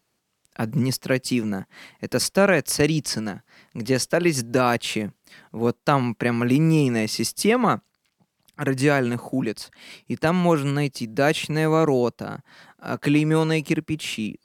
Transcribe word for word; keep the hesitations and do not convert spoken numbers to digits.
административно. Это старая Царицыно, где остались дачи. Вот там прям линейная система радиальных улиц. И там можно найти дачные ворота, клеймёные кирпичи,